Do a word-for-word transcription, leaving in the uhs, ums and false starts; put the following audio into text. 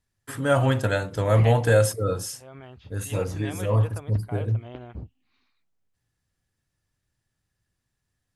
O filme é ruim, tá ligado? Então é É, bom ter essas, realmente. E o essas cinema hoje em visões, dia tá essas muito caro conselhos. também, né?